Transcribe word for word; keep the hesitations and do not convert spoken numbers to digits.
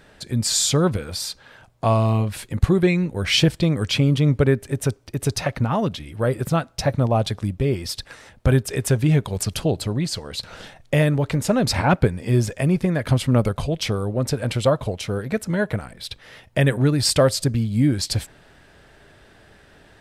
in service of improving or shifting or changing, but it, it's a it's a technology, right? It's not technologically based, but it's it's a vehicle, it's a tool, it's a resource. And what can sometimes happen is anything that comes from another culture, once it enters our culture, it gets Americanized, and it really starts to be used to